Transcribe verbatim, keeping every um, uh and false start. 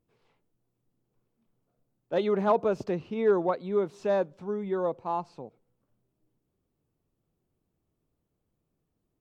That you would help us to hear what you have said through your apostle.